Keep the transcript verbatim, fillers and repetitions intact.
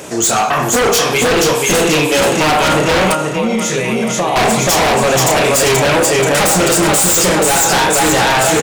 usa ufficial fifteen mil usually involves twenty-two mil. The customer doesn't have to strip that back.